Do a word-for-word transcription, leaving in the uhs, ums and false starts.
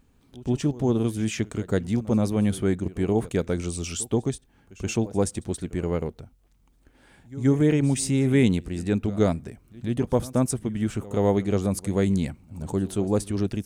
Получил прозвище «Крокодил» по названию своей группировки, а также за жестокость, пришел к власти после переворота. Йовери Мусевени, президент Уганды, лидер повстанцев, победивших в кровавой гражданской войне, находится у власти уже тридцать